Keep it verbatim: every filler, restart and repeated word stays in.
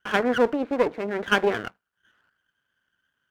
还是说必须得全程插电了？